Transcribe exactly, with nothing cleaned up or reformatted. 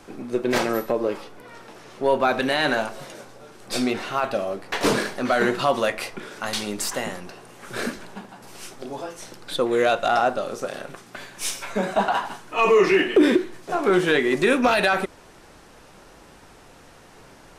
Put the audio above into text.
The Banana Republic. Well, by banana, I mean hot dog, and by republic, I mean stand. What? So we're at the hot dog stand. Abu Shiggy. Abu Shiggy. Dude, my document.